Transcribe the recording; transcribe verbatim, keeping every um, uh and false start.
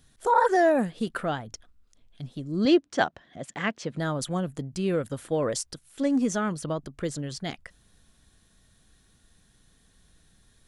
"Father!" he cried, and he leaped up, as active now as one of the deer of the forest, to fling his arms about the prisoner's neck.